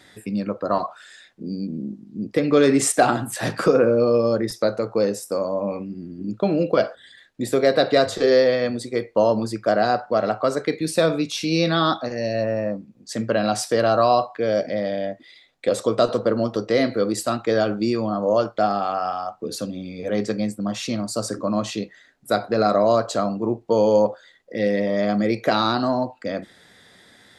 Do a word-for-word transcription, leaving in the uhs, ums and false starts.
definirlo, però mh, tengo le distanze, ecco, rispetto a questo. Mh, comunque, visto che a te piace musica hip hop, musica rap, guarda, la cosa che più si avvicina, eh, sempre nella sfera rock, eh, che ho ascoltato per molto tempo e ho visto anche dal vivo una volta, sono i Rage Against the Machine, non so se conosci Zac de la Rocha, un gruppo eh, americano che